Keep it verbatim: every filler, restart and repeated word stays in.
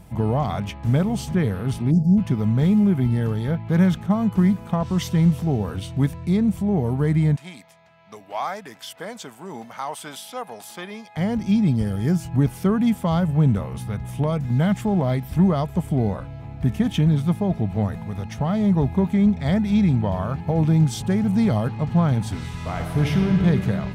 garage, metal stairs lead you to the main living area that has concrete copper-stained floors with in-floor radiant heat. The wide, expansive room houses several sitting and eating areas with thirty-five windows that flood natural light throughout the floor. The kitchen is the focal point with a triangle cooking and eating bar holding state-of-the-art appliances by Fisher and Paykel.